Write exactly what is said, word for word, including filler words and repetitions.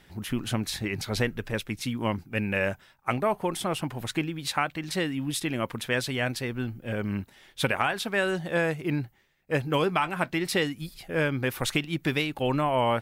utvivlsomt interessante perspektiver, men øh, andre kunstnere, som på forskellige vis har deltaget i udstillinger på tværs af jerntæppet. Øh, så det har altså været øh, en, øh, noget, mange har deltaget i øh, med forskellige bevæggrunde, og